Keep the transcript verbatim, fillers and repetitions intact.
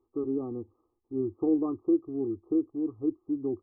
çıkarı yani e, soldan çek vur, çek vur hepsi doksan.